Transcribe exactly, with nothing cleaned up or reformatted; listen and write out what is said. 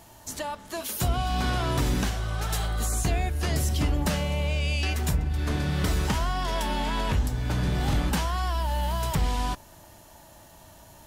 Stop the fall, the surface can wait. Ah, ah.